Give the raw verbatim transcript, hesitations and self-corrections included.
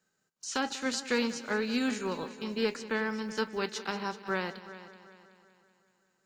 Such restraints are usual in the experiments of which I have read.